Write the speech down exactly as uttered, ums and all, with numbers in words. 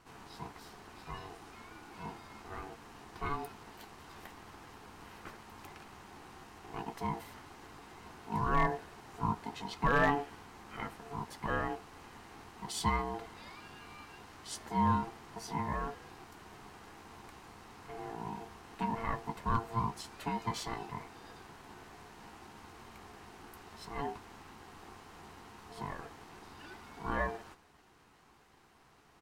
Negative. Zero. Voltage is on. Half a volt on. Ascend. Still zero. And do have the twelve volts to the sender. Send. Zero. Zero.